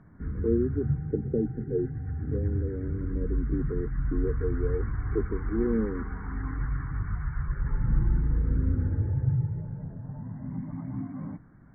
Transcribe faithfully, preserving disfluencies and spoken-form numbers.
So you're just complacently going along and letting people do what they will, which is really